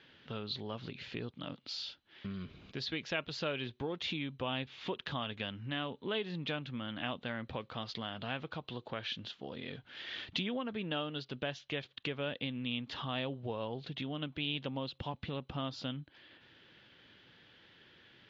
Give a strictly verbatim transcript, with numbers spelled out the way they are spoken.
those lovely field notes. Mm. This week's episode is brought to you by Foot Cardigan. Now, ladies and gentlemen out there in podcast land, I have a couple of questions for you. Do you want to be known as the best gift giver in the entire world? Do you want to be the most popular person